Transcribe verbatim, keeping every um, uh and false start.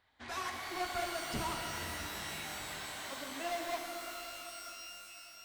Backflip over the top of the middle rope.